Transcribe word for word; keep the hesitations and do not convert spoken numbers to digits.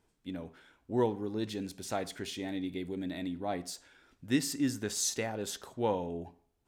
you know, world religions besides Christianity gave women any rights. This is the status quo